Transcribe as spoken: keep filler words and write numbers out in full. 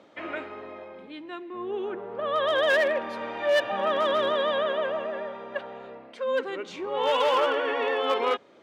In the moonlight divine, to the joy of